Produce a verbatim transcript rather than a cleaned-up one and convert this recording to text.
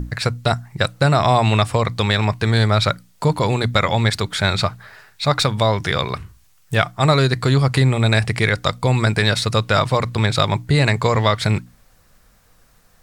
Ja tänä aamuna Fortum ilmoitti myymänsä koko Uniper-omistuksensa Saksan valtiolle. Ja analyytikko Juha Kinnunen ehti kirjoittaa kommentin, jossa toteaa Fortumin saavan pienen korvauksen